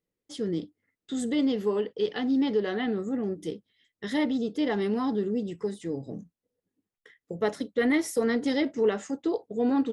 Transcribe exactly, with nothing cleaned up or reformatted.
passionnés, tous bénévoles et animés de la même volonté, réhabiliter la mémoire de Louis Ducos du Oron. Pour Patrick Planès, son intérêt pour la photo remonte